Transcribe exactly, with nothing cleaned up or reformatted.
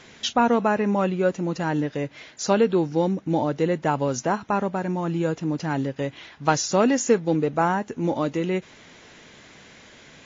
برابر مالیات متعلقه، سال دوم معادل دوازده برابر مالیات متعلقه و سال سوم به بعد معادل